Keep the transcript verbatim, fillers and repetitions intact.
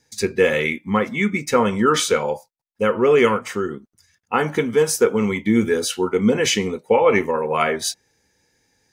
today might you be telling yourself that really aren't true? I'm convinced that when we do this, we're diminishing the quality of our lives